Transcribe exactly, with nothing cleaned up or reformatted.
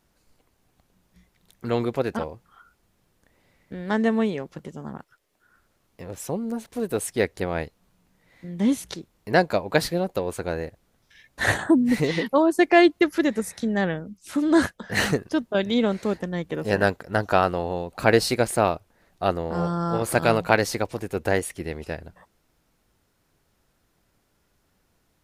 ロングポテト？うん、なんでもいいよ、ポテトなら。いや、そんなポテト好きやっけ、前。うん、大好き。なんかおかしくなった、大阪で。なんで大阪行ってポテト好きになるんそんなちょっと理論通ってないけど、いや、それ。なんか、なんかあのー彼氏がさ、あのー大阪のああ、彼氏がポテト大好きでみたいな。